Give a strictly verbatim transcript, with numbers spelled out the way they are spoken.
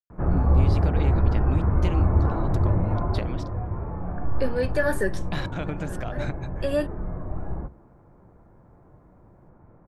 ミュージカル映画みたいな向いてるのかなとか思っちゃいました。え、向いてますよ、きっと。本当ですか？え